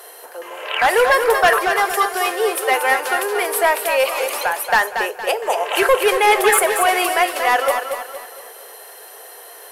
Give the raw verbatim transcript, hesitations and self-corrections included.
Maluma compartió una foto en Instagram con un mensaje bastante emo. Dijo que nadie se puede imaginarlo